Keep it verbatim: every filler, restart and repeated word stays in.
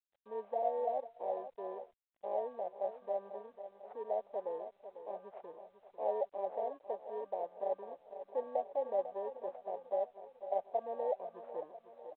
মুজাৱাৰাত আল-জৈশ আল-নাকচবন্দী খিলাফলৈ আহিছিল আৰু আজান ফকীৰ বাগদাদী ষোল্লশ নব্বৈ খ্ৰীষ্টাব্দত অসমলৈ আহিছিল।